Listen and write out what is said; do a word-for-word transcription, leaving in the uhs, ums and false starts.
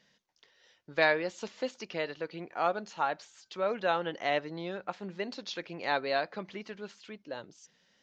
Various sophisticated-looking urban types stroll down an avenue of a vintage-looking area completed with street lamps.